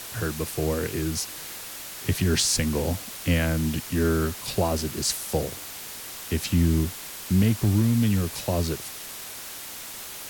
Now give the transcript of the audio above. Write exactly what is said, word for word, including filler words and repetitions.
heard before is if you're single and your closet is full, if you make room in your closet